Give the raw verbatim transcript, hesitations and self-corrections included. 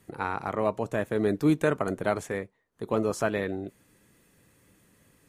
a arroba posta F M en Twitter para enterarse de cuándo salen